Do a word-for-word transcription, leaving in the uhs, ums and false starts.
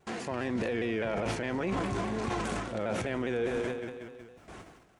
find a uh, family, a family that